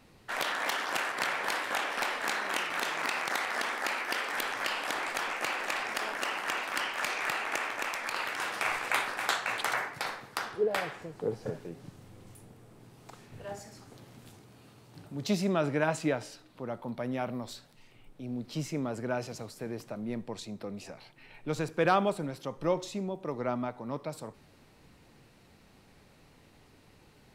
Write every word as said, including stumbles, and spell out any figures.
Gracias. Gracias. Muchísimas gracias por acompañarnos y muchísimas gracias a ustedes también por sintonizar. Los esperamos en nuestro próximo programa con otras sorpresas.